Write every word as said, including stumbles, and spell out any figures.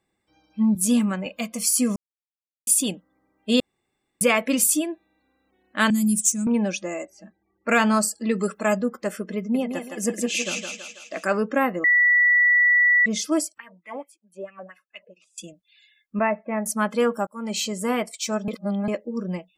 Демоны, это всего апельсин. И где апельсин? Она ни в чем не нуждается. Пронос любых продуктов и предметов запрещен. Таковы правила. Пришлось отдать демонов апельсин. Бастиан смотрел, как он исчезает в черной урны,